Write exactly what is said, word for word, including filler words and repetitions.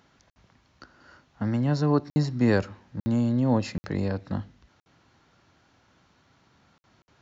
а меня зовут не сбер мне не очень приятно